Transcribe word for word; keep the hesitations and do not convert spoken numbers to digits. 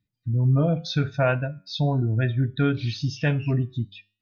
Nos mœurs fades sont le résultat du système politique.